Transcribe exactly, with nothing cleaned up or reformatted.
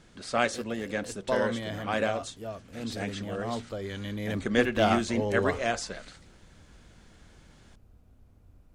decisively against the terrorists in hideouts and sanctuaries, and committed to using every asset